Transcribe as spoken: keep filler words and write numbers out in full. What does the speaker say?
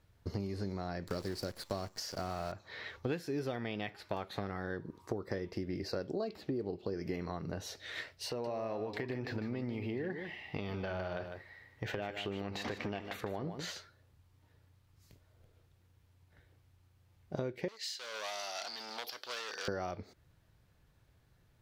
I'm using my brother's Xbox. Uh, well, this is our main Xbox on our four K T V, so I'd like to be able to play the game on this. So uh, we'll get into the menu here, and uh, if it actually wants to connect for once. Okay, so uh, I'm in multiplayer, or, uh,